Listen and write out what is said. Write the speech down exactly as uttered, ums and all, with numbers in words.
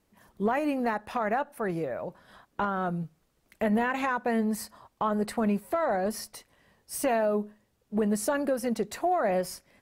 lighting that part up for you. Um, and that happens on the twenty-first. So when the sun goes into Taurus,